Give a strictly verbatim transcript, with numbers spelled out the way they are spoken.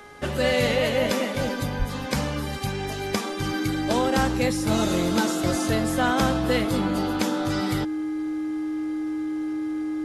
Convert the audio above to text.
Ora che sono rimasto senza te.